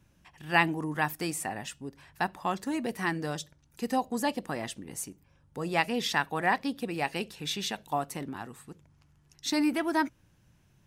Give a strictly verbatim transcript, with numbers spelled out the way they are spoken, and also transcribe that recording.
رنگ رو رفته سرش بود و پالتویی به تن داشت که تا قوزک پایش می رسید، با یقه شق و رقی که به یقه کشیش قاتل معروف بود. شنیده بودم